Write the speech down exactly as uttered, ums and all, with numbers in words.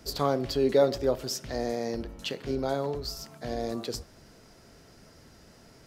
It's time to go into the office and check emails and just